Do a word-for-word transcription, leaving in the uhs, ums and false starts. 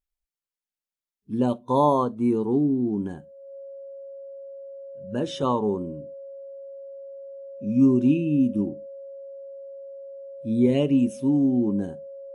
لقادرون بشر يريد يرثون